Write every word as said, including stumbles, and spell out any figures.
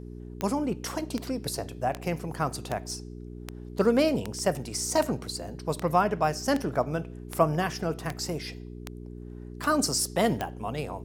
but only twenty-three percent of that came from council tax. The remaining seventy-seven percent was provided by central government from national taxation. Councils spend that money on